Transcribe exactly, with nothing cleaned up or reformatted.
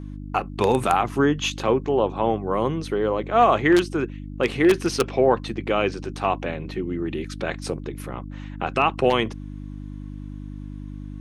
above average total of home runs, where you're like, oh, here's the like here's the support to the guys at the top end who we really expect something from. At that point,